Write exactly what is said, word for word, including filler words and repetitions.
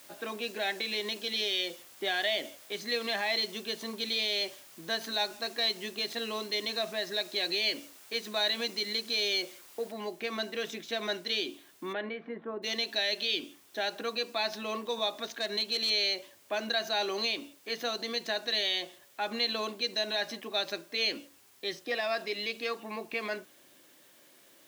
छात्रों की गारंटी लेने के लिए तैयार है, इसलिए उन्हें हायर एजुकेशन के लिए दस लाख तक का एजुकेशन लोन देने का फैसला किया गया है। इस बारे में दिल्ली के उप मुख्यमंत्री और शिक्षा मंत्री मनीष सिसोदिया ने कहा है कि छात्रों के पास लोन को वापस करने के लिए पंद्रह साल होंगे। इस अवधि में छात्र अपने लोन की धनराशि चुका सकते हैं। इसके अलावा दिल्ली के उप मुख्यमंत्री